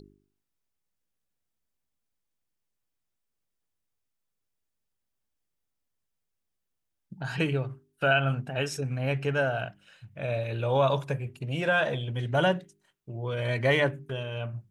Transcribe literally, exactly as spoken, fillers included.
ايوه فعلا تحس ان هي كده، آه، اللي هو اختك الكبيره اللي من البلد وجايه